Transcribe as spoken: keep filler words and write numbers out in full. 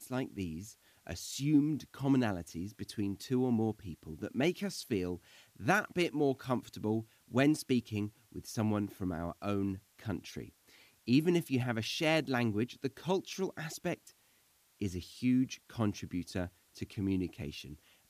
like these, assumed commonalities between two or more people that make us feel that bit more comfortable when speaking with someone from our own country. Even if you have a shared language, the cultural aspect is a huge contributor to communication.